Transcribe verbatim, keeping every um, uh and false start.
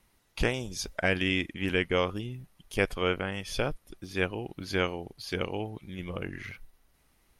quinze allée Villegory, quatre-vingt-sept, zéro zéro zéro, Limoges